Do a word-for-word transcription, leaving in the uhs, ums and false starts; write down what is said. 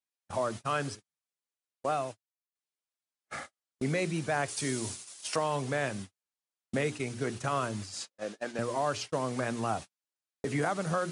hard times. Well, we may be back to strong men making good times, and, and there are strong men left. If you haven't heard